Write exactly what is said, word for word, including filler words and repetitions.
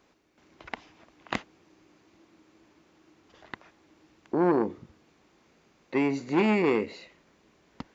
О, ты здесь?